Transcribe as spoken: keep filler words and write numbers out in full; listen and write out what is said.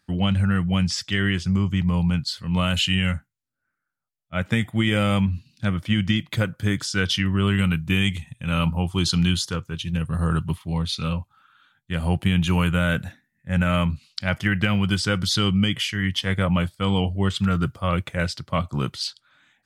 one hundred one Scariest Movie Moments from last year. I think we um have a few deep cut picks that you're really going to dig, and um hopefully some new stuff that you never heard of before. So yeah, hope you enjoy that. And um after you're done with this episode, make sure you check out my fellow horsemen of the podcast Apocalypse.